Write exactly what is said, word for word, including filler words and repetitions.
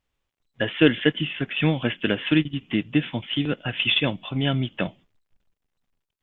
La seule satisfaction reste la solidité défensive affichée en première mi-temps.